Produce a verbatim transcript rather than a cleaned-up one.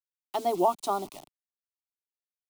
and they walked on again.